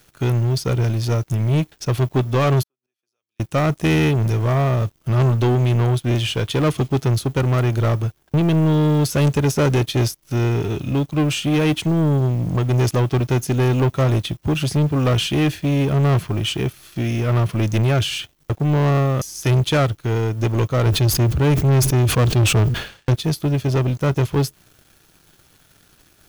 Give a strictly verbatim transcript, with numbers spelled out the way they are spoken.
că nu s-a realizat nimic. S-a făcut doar un undeva în anul două mii nouăsprezece și acela a făcut în super mare grabă. Nimeni nu s-a interesat de acest uh, lucru și aici nu mă gândesc la autoritățile locale, ci pur și simplu la șefii ANAF-ului, șefii ANAF-ului din Iași. Acum se încearcă deblocarea acestui proiect, nu este foarte ușor. Acest studiu de fezabilitate a fost